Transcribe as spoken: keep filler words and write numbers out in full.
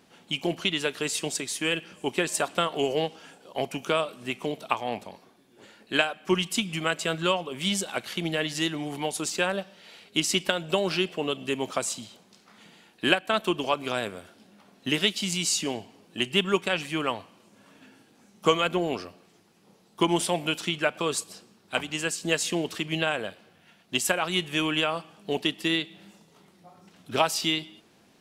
y compris des agressions sexuelles auxquelles certains auront en tout cas des comptes à rendre. La politique du maintien de l'ordre vise à criminaliser le mouvement social et c'est un danger pour notre démocratie. L'atteinte au droit de grève, les réquisitions, les déblocages violents, comme à Donge, comme au centre de tri de la Poste, avec des assignations au tribunal, les salariés de Veolia ont été graciés